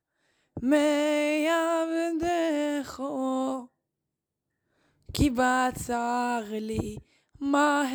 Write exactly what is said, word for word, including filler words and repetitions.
מעבדךו כי בצר לי מה